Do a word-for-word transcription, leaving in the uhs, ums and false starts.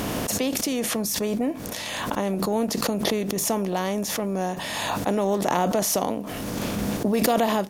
speak to you from Sweden. I am going to conclude with some lines from a, an old ABBA song. We gotta have